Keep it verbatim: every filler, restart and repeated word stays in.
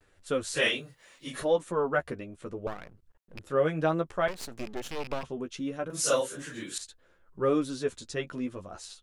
So saying, he called for a reckoning for the wine, and throwing down the price of the additional bottle which he had himself introduced, rose as if to take leave of us.